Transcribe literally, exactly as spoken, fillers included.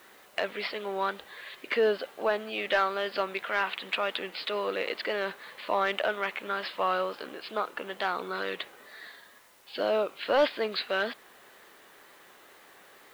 every single one, because when you download ZombieCraft and try to install it, it's gonna find unrecognized files and it's not gonna download. So first things first,